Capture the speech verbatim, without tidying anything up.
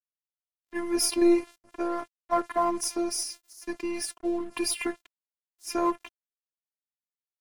Previously, the Arkansas City School District served